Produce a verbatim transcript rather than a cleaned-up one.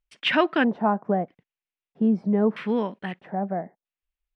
choke on chocolate. He's no fool, that Trevor.